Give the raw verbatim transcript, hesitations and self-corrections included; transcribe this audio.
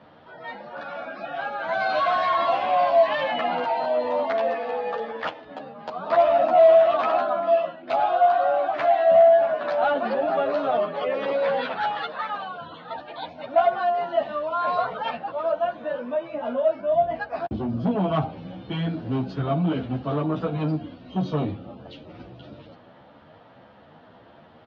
Selam lek di Palamatan yang susoi.